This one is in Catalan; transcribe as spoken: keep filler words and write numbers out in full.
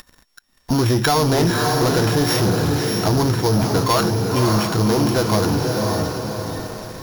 Musicalment, la cançó és simple, amb un fons de cor i instruments de corda.